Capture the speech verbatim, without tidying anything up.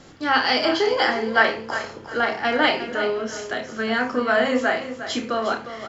yeah I actually I like like I like those like vanilla cone but then it's like cheaper what